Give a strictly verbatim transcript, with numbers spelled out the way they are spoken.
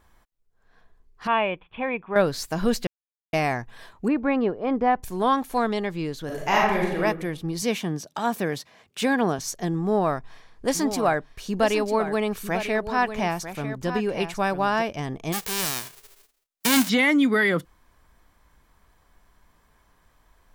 Hi, it's Terry Gross, the host of Air. We bring you in-depth, long-form interviews with actors, directors, musicians, authors, journalists, and more. Listen more. to our Peabody Listen Award-winning Peabody Fresh Air Award podcast Fresh from Air W H Y Y and N P R. In January of